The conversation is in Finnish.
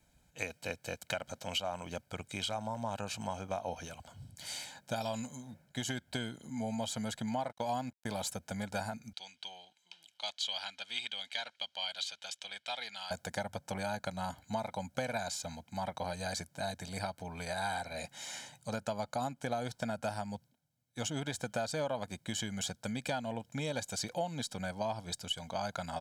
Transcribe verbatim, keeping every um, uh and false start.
että et, et Kärpät on saanut ja pyrkii saamaan mahdollisimman hyvä ohjelma. Täällä on kysytty muun muassa myöskin Marko Anttilasta, että miltä hän tuntuu katsoa häntä vihdoin kärppäpaidassa. Tästä oli tarinaa, että Kärpät oli aikanaan Markon perässä, mutta Markohan jäi sitten äitin lihapullien ääreen. Otetaan vaikka Anttila yhtenä tähän, mutta jos yhdistetään seuraavakin kysymys, että mikä on ollut mielestäsi onnistuneen vahvistus, jonka aikana